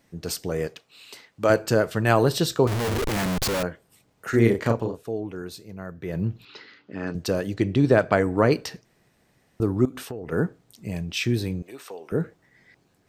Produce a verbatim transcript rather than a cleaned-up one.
display it. But uh, for now, let's just go ahead and uh, create a couple of folders in our bin. And uh, you can do that by right the root folder and choosing new folder.